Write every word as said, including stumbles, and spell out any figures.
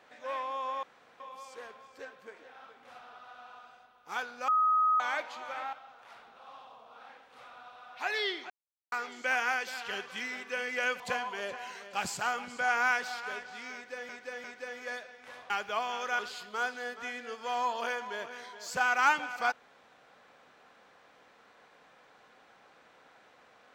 Allah Ekber Hali قسم بهش که دیده یفتمه قسم بهش که دیده دیده ندارش من دین واهمه سرم